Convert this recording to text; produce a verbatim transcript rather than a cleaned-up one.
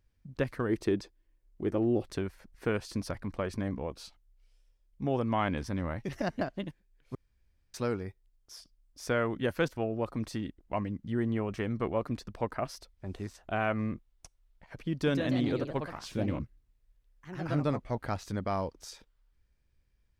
decorated with a lot of first and second place name boards. More than mine is, anyway. Slowly. So, yeah, first of all, welcome to, I mean, you're in your gym, but welcome to the podcast. Thank you. Um, have you done, done any, any other podcasts with anyone? I haven't, I haven't done a podcast in about